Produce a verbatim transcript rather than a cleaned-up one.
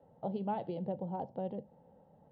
Oh, he might be in Purple Hearts, but I don't